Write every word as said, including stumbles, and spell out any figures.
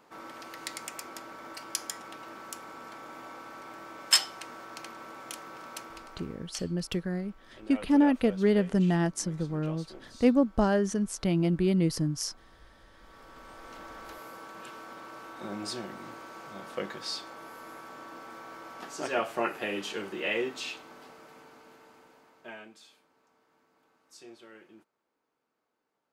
Dear, said Mister Gray, you cannot get rid of the gnats of the world. They will buzz and sting and be a nuisance. And zoom. Uh, focus. This is okay. Our front page of The Age. And it seems very...